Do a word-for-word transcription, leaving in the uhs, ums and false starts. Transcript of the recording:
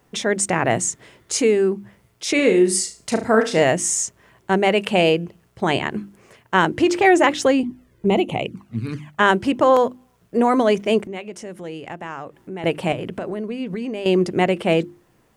insured status to choose to purchase a Medicaid plan. Um, Peach Care is actually Medicaid. Mm-hmm. Um, people normally think negatively about Medicaid, but when we renamed Medicaid